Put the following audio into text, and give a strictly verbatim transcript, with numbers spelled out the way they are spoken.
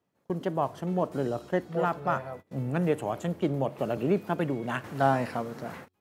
คุณจะบอกฉันหมดเลยเหรอเคล็ดลับอ่ะงั้นเดี๋ยวขอฉันกินหมดก่อนแล้วเดี๋ยวรีบเข้าไปดูนะได้ครับอาจารย์